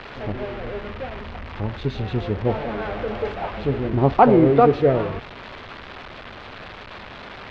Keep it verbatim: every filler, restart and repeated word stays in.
好，谢谢谢谢，好，谢谢，麻烦一下了。